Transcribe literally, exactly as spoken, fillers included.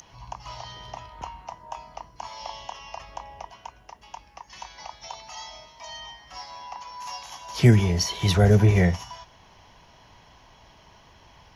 Here he is. He's right over here.